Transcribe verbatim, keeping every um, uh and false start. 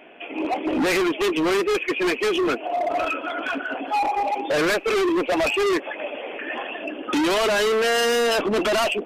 μέχρι τις πρώτες βοήθειες και συνεχίζουμε. Ελεύθεροι με την Κωνσταντασίλη. Η ώρα είναι, έχουμε περάσει